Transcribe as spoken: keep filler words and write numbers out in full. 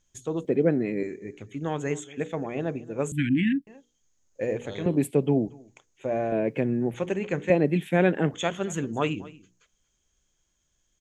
بيصطادوا تقريبا. آه، كان في نوع زي سلحفاه معينه بيتغذوا عليها. آه، فكانوا ايوه. بيصطادوه. فكان الفتره دي كان فيها اناديل فعلا، انا ما كنتش عارف انزل الميه.